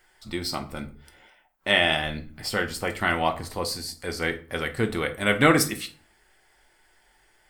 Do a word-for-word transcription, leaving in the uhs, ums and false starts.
to do something. And I started just like trying to walk as close as, as I as I could to it. And I've noticed if